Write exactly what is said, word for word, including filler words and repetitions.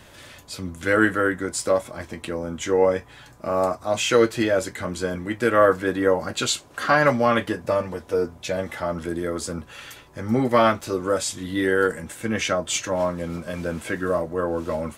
Some very, very good stuff I think you'll enjoy. Uh, I'll show it to you as it comes in. We did our video. I just kind of want to get done with the Gen Con videos and, and move on to the rest of the year and finish out strong and, and then figure out where we're going